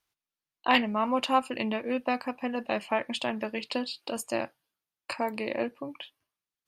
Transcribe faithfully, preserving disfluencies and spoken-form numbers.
Eine Marmortafel in der Ölbergkapelle bei Falkenstein berichtet, dass der Kgl.